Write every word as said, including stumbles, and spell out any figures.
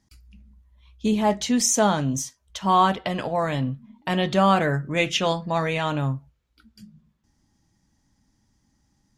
He had two sons, Todd and Orrin, and a daughter, Rachel Mariano.